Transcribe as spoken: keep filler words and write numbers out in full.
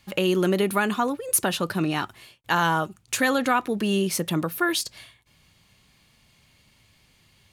a limited run Halloween special coming out. Uh, trailer drop will be September first.